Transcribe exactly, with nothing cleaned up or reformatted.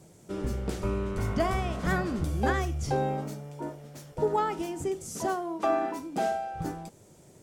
Day and night, why is it so?